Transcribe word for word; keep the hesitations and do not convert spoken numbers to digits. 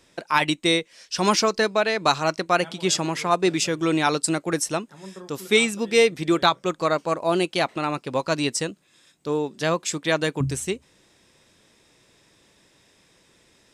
আইডিতে সমস্যা হতে পারে বা হারাতে পারে, কী কী সমস্যা হবে বিষয়গুলো নিয়ে আলোচনা করেছিলাম। তো ফেসবুকে ভিডিওটা আপলোড করার পর অনেকে আপনারা আমাকে বকা দিয়েছেন, তো যাই হোক শুকরিয়া আদায় করতেছি।